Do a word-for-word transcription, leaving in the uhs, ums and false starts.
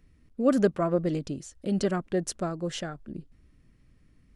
What are the probabilities? Interrupted Spargo sharply.